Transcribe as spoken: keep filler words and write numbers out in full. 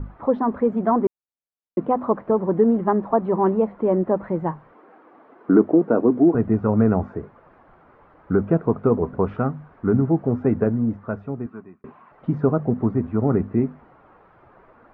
Prochain président des le quatre octobre deux mille vingt-trois durant l'I F T M Top Reza. Le compte à rebours est désormais lancé. Le quatre octobre prochain, le nouveau conseil d'administration des E D C, qui sera composé durant l'été,